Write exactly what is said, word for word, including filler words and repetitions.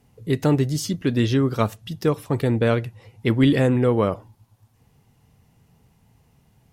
est un des disciples des géographes Peter Frankenberg et Wilhelm Lauer.